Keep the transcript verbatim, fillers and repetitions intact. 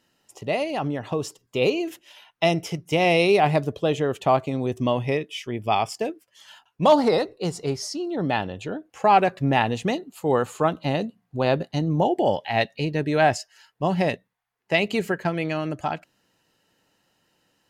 Today, I'm your host, Dave, and today I have the pleasure of talking with Mohit Srivastav. Mohit is a senior manager, product management for front-end, web, and mobile at A W S. Mohit, thank you for coming on the podcast.